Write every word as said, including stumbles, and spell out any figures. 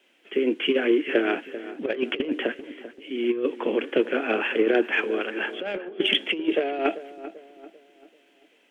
intii ay wacyigelinta iyo ka hortagga xayiraadda xawaaradaha. Saar jirtay